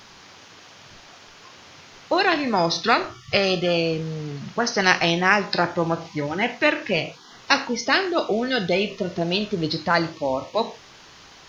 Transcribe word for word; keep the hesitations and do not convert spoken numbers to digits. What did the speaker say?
Ora vi mostro, ed è, questa è un'altra promozione, perché acquistando uno dei trattamenti vegetali corpo